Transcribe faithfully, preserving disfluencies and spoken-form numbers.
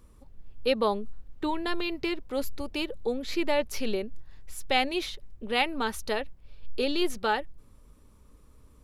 এবং টুর্নামেন্টের প্রস্তুতির অংশীদার ছিলেন স্প্যানিশ গ্র্যান্ডমাস্টার এলিজবার